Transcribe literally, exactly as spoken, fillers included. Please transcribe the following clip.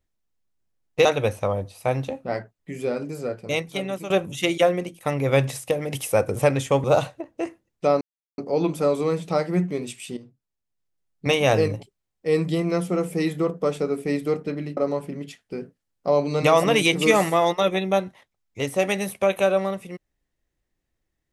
Güzeldi Breath of Wild. Sence? Ya güzeldi zaten. Benimkinin o Tabii. sonra şey gelmedi ki kanka. Avengers gelmedi ki zaten. Sen de şovda. Lan oğlum sen o zaman hiç takip etmiyorsun hiçbir şeyi. Ne End, geldi? Endgame'den sonra Phase dört başladı. Phase dört ile birlikte kahraman filmi çıktı. Ama bunların Ya hepsi onları geçiyor multiverse. ama onlar benim ben e, sevmediğim süper kahramanın filmi